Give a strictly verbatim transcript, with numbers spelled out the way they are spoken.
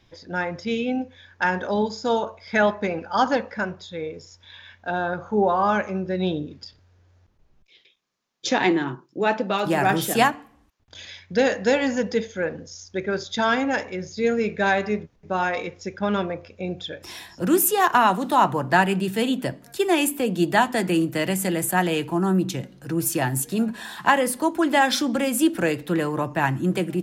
nineteen and also helping other countries uh, who are in the need. China. What about yeah, Russia? Russia? There, there is a difference because China is really guided by its economic interests. Rusia a avut o abordare diferită. China este ghidată de interesele sale economice. Rusia, în schimb, are scopul de a șubrezi proiectul european, integritatea